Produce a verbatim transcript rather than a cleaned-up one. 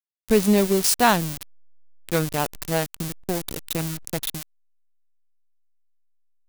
Prisoner will stand. Groaned out the clerk from the Court of General Session.